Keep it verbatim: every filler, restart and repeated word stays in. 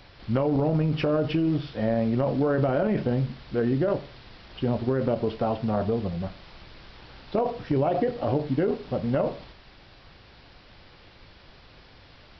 no roaming charges, and you don't worry about anything. There you go. So you don't have to worry about those thousand dollar bills anymore. So if you like it, I hope you do. Let me know.